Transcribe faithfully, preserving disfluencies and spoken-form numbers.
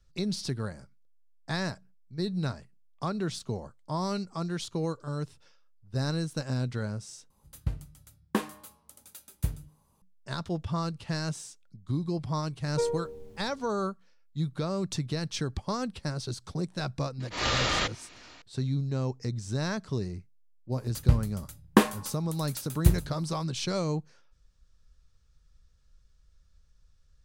Instagram at midnight underscore on underscore earth. That is the address. Apple Podcasts, Google Podcasts, wherever you go to get your podcast, just click that button that connects us so you know exactly what is going on. When someone like Sabrina comes on the show,